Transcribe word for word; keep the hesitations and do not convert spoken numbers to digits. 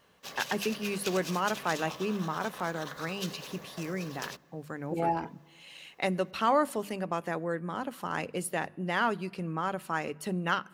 I I think you used the word "modified," like, we modified our brain to keep hearing that over and over Yeah. again, and the powerful thing about that word "modify" is that now you can modify it to not